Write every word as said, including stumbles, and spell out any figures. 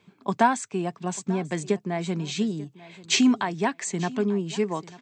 Otázky, jak vlastně bezdětné ženy žijí, čím a jak si naplňují život,